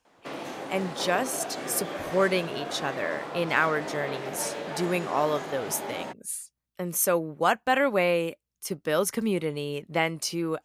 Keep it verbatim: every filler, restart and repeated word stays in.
and just supporting each other in our journeys, doing all of those things. And so what better way to build community than to